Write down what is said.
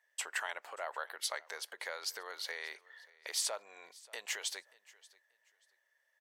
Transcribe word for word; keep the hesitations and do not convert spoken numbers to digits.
for trying to put out records like this, because there was a a sudden interest